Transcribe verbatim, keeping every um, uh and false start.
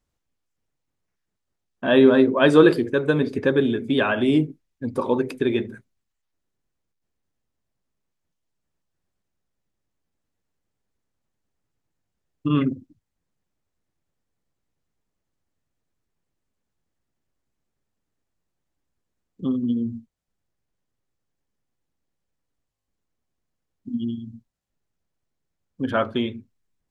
ايوه ايوه، وعايز اقول لك الكتاب ده من الكتاب اللي فيه عليه انتقادات كتير جدا. امم. امم. أمم. مش عارفين.